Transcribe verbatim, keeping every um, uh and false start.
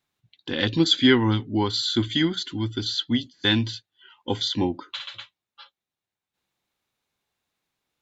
The atmosphere was suffused with the sweet scent of smoke.